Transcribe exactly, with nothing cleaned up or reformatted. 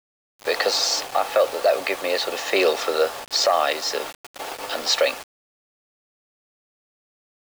because I felt that that would give me a sort of feel for the size of and the strength